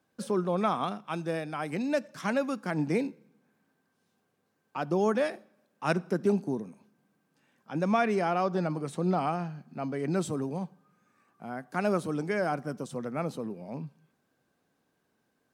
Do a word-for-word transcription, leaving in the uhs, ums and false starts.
சொல்லணும்னா அந்த நான் என்ன கனவு கண்டேன் அதோட அர்த்தத்தையும் கூறணும். அந்த மாதிரி யாராவது நமக்கு சொன்னால் நம்ம என்ன சொல்லுவோம்? கனவை சொல்லுங்கள், அர்த்தத்தை சொல்கிறேன்னு சொல்லுவோம்.